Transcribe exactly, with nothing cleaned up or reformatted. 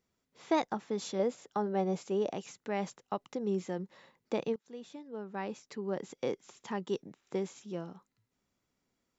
Fed officials on Wednesday expressed optimism that inflation will rise towards its target this year.